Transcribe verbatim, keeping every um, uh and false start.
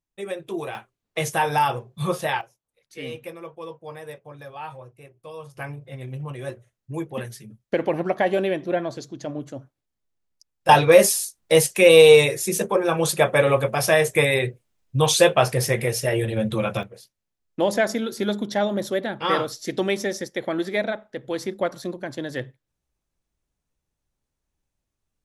Mi Ventura está al lado. O sea, es Sí. que no lo puedo poner de por debajo, es que todos están en el mismo nivel, muy por encima. Pero por ejemplo, acá Johnny Ventura no se escucha mucho. Tal vez es que sí se pone la música, pero lo que pasa es que no sepas que sé que sea Johnny Ventura, tal vez. No, o sea, sí, lo- sí lo he escuchado, me suena, pero Ah, si tú me dices este Juan Luis Guerra, te puedo decir cuatro o cinco canciones de él.